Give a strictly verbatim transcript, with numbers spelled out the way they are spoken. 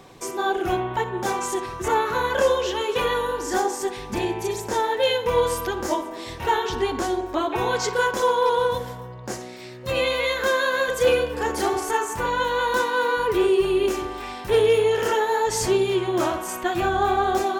Народ поднялся, за оружие взялся, дети встали у станков, каждый был помочь готов. Не один котел создали и Россию отстояли.